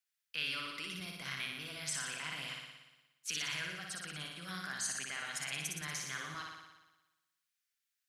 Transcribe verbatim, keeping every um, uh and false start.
Ei ollut ihme, että hänen mielensä oli äreä, sillä he olivat sopineet Juhan kanssa pitävänsä ensimmäisinä loma